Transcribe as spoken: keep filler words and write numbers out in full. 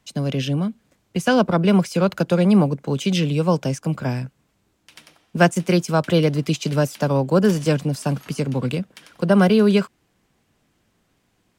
режима, писал о проблемах сирот, которые не могут получить жилье в Алтайском крае. двадцать третьего апреля две тысячи двадцать второго года задержана в Санкт-Петербурге, куда Мария уехала